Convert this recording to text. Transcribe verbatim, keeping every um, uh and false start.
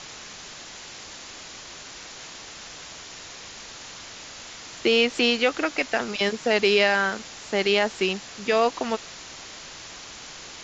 Sí, sí, yo creo que también sería, sería así. Yo como